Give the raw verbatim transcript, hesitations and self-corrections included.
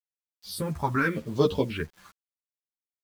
sans problème votre objet.